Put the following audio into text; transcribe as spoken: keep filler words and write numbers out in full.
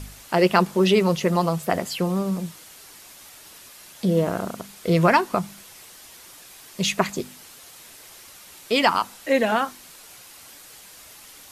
avec un projet éventuellement d'installation. Et, euh, et voilà, quoi. Et je suis partie. Et là... Et là...